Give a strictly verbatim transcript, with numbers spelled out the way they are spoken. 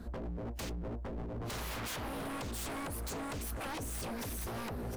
Try not just to express yourself.